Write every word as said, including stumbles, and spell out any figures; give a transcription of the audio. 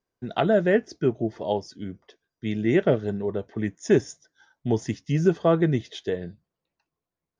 Wenn Allerweltsberuf ausübt, wie Lehrerin oder Polizist, muss sich diese Frage nicht stellen.